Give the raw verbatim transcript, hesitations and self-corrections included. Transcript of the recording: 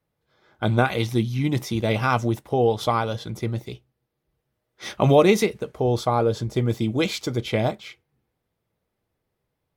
And that is the unity they have with Paul, Silas and Timothy. And what is it that Paul, Silas and Timothy wish to the church?